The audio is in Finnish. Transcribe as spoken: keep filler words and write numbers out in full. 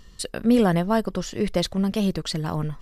Millainen vaikutus yhteiskunnan kehityksellä on